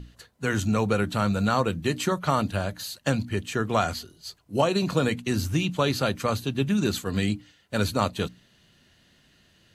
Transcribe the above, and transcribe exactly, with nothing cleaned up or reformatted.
There's no better time than now to ditch your contacts and pitch your glasses. Whiting Clinic is the place I trusted to do this for me, and it's not just